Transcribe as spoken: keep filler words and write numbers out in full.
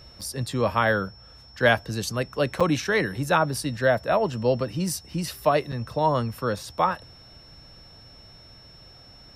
into a higher draft position. Like like Cody Schrader, he's obviously draft eligible, but he's he's fighting and clawing for a spot